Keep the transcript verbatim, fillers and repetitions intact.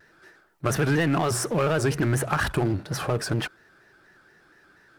Was würde denn aus eurer Sicht eine Missachtung des Volkswillens?